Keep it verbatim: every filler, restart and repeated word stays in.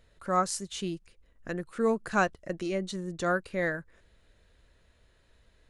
across the cheek, and a cruel cut at the edge of the dark hair.